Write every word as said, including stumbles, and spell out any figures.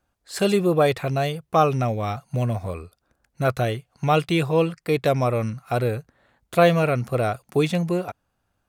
सोलिबोबाय थानाय पालनावआ मन'हल, नाथाय माल्टी-हल कैटामारन आरो ट्राइमारानफोरा बयजोंबो आजावजानाय।